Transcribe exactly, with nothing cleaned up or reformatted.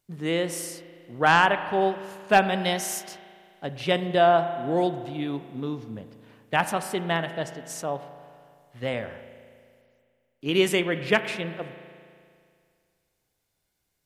this radical feminist agenda worldview movement. That's how sin manifests itself there. It is a rejection of